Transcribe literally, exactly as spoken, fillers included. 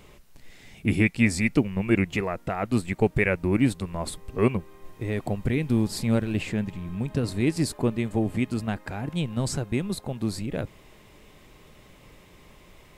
E requisita um número dilatado de cooperadores do nosso plano? É, compreendo, senhor Alexandre. Muitas vezes, quando envolvidos na carne, não sabemos conduzir a...